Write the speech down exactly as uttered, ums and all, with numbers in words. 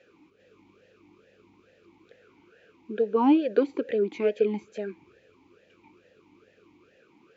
дубаи достопримечательности